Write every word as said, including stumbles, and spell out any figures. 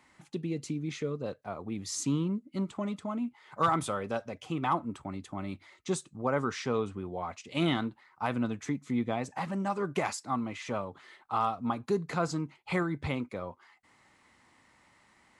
to be a T V show that uh, we've seen in twenty twenty, or I'm sorry, that, that came out in twenty twenty, just whatever shows we watched. And I have another treat for you guys. I have another guest on my show, uh, my good cousin, Harry Panko.